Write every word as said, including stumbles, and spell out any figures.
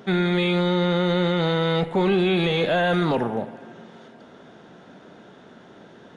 من كل أمر